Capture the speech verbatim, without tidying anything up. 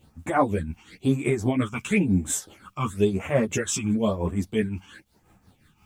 Galvin. He is one of the kings of the hairdressing world. He's been